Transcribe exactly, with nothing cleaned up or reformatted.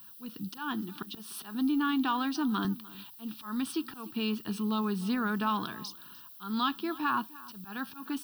with Done for just seventy-nine dollars a month and pharmacy copays as low as zero dollars. Unlock your path to better focus